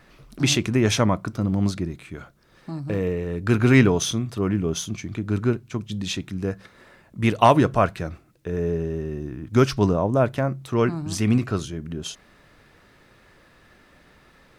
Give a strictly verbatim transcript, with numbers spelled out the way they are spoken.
bir şekilde yaşam hakkı tanımamız gerekiyor. Hı hı. E, gırgırıyla olsun, trollüyle olsun. Çünkü gırgır çok ciddi şekilde bir av yaparken, e, göç balığı avlarken troll hı hı. zemini kazıyor biliyorsun.